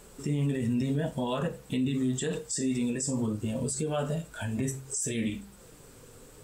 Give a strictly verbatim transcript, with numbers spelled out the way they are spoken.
English Hindi में और individual series English में बोलते हैं। उसके बाद है खंडित श्रेणी।